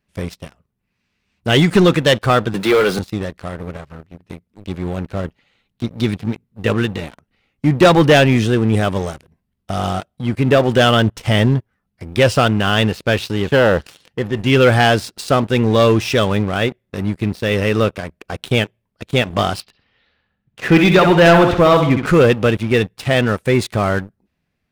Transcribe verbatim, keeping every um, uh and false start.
face down. Now, you can look at that card, but the dealer doesn't see that card or whatever. They give you one card. Give it to me. Double it down. You double down usually when you have eleven. Uh, you can double down on ten. I guess on nine, especially if sure. if the dealer has something low showing, right? Then you can say, hey, look, I, I can't I can't bust. Could you double down with twelve? You could, but if you get a ten or a face card,